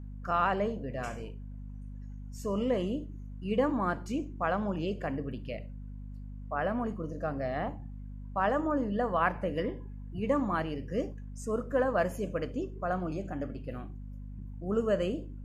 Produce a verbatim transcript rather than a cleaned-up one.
காலை விடாதே. சொல்லை இடம் மாற்றி பழமொழியை கண்டுபிடிக்க. பழமொழி கொடுத்துருக்காங்க. பழமொழி உள்ள வார்த்தைகள் இடம் மாறி இருக்கு. சொற்களை வரிசைப்படுத்தி பழமொழியை கண்டுபிடிக்கணும். உழுவதை